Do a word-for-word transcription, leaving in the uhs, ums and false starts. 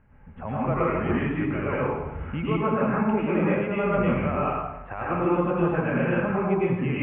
정가를 올릴 수 있을까요? 이것은 한국 연예인이라는 작은 곳에서 찾아내는 한국인 팀이